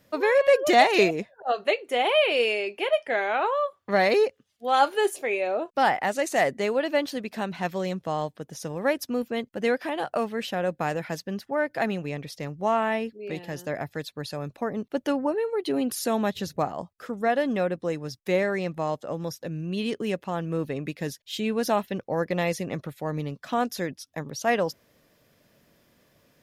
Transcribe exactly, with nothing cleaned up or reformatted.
A very big day. Oh, big day. Get it, girl. Right? Love this for you. But as I said, they would eventually become heavily involved with the civil rights movement, but they were kind of overshadowed by their husband's work. I mean, we understand why, yeah. because their efforts were so important, but the women were doing so much as well. Coretta notably was very involved almost immediately upon moving because she was often organizing and performing in concerts and recitals.